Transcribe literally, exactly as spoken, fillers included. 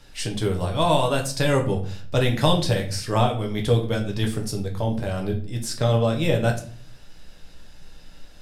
to it like, oh, that's terrible. But in context, right, when we talk about the difference in the compound, it, it's kind of like, yeah, that's